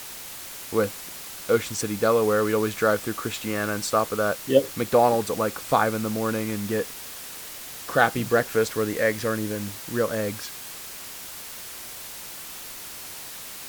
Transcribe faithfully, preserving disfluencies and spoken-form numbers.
with Ocean City, Delaware. We'd always drive through Christiana and stop at that yep. McDonald's at like five in the morning and get crappy breakfast where the eggs aren't even real eggs.